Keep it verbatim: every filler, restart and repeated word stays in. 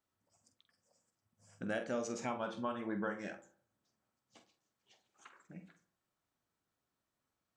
And that tells us how much money we bring in. Okay.